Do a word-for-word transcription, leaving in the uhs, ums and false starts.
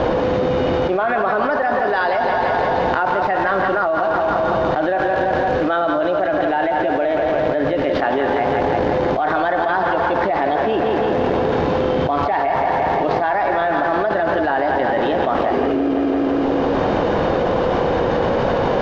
इमाम मोहम्मद रहमतुल्लाह अलैह, आपने शायद नाम सुना होगा, हजरत इमाम अबू हनीफा रहमतुल्लाह अलैह के बड़े दर्जे के शागिर्द हैं। और हमारे पास जो फिक़्ह हनफी पहुँचा है वो सारा इमाम मोहम्मद रहमतुल्लाह अलैह के जरिए पहुँचा है।